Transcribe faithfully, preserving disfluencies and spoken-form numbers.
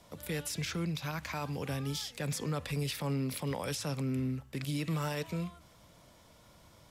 Ob wir jetzt einen schönen Tag haben oder nicht, ganz unabhängig von, von äußeren Begebenheiten.